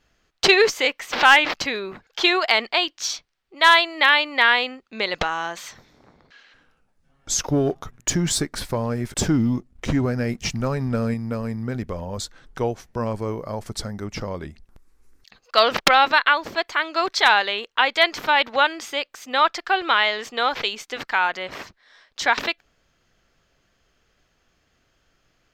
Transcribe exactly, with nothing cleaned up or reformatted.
two six five two Q N H nine nine nine millibars. Squawk two six five two Q N H nine nine nine millibars, Golf Bravo Alpha Tango Charlie. Golf Bravo Alpha Tango Charlie identified one six nautical miles northeast of Cardiff. Traffic